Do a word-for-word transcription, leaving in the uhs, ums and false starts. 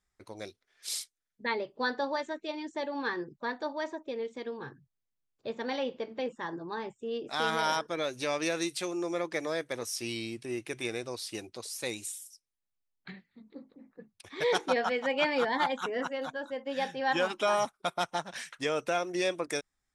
con él. Dale, ¿cuántos huesos tiene un ser humano? ¿Cuántos huesos tiene el ser humano? Esa me la diste pensando, vamos a ver si, si es Ajá, verdad. pero yo había dicho un número que no es, pero sí te dije que tiene doscientos seis. Yo pensé que me ibas a decir doscientos siete y ya te iba a Yo, raspar. ta- yo también, porque